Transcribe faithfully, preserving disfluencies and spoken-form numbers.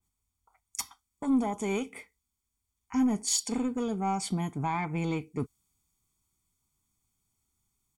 Omdat ik aan het struggelen was met waar wil ik de